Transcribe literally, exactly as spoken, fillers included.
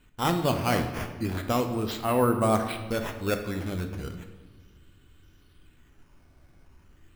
On the Heights is doubtless Auerbach's best representative.